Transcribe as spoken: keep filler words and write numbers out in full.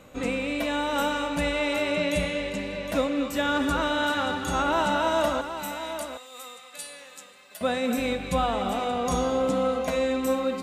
दुनिया में तुम जहाँ आओ वहीं पाओ।